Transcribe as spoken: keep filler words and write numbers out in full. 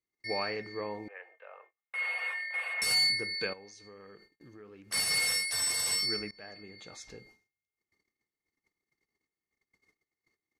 wired wrong, and um, the bells were really, really badly adjusted.